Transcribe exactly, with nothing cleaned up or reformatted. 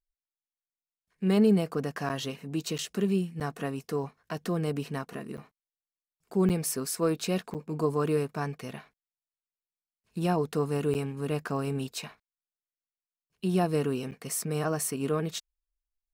Meni neko da kaže, bit ćeš prvi, napravi to, a to ne bih napravio. Kunem se u svoju ćerku, govorio je Pantera. Ja u to verujem, rekao je Mića. I ja verujem te, smejala se ironično.